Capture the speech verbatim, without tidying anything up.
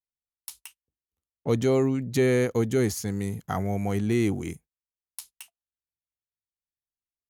Ọjọ́rú jẹ́ ọjọ́ ìsinmi àwọn ọmọ ilé-ìwé.